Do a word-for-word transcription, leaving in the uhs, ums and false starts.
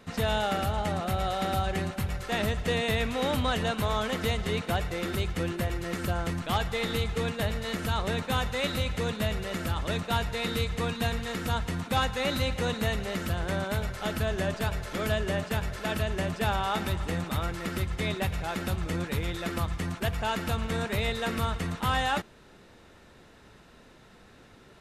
चार तहते मुमल मान जंजी गादेली गुलन सा गादेली गुलन सा हो गादेली गुलन सा हो गादेली गुलन सा गादेली गुलन सा अदल जा जोड़ल जा लड़ल जा मेजमान जिके लथा तम रेलमा लथा तम रेलमा आया